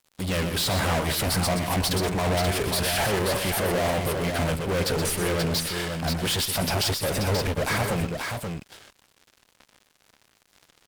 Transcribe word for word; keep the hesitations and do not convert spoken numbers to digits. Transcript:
you know, somehow, for instance, I'm, I'm still with my wife. It was very rocky for a while, but we kind of worked all through, and, and which is fantastic. But I think a lot of people haven't, haven't